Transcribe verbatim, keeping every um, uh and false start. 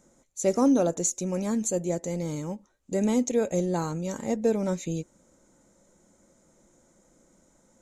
Secondo la testimonianza di Ateneo, Demetrio e Lamia ebbero una figlia.